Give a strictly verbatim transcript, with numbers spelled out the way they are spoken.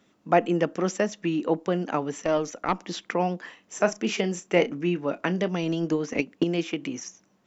But in the process, we opened ourselves up to strong suspicions that we were undermining those initiatives.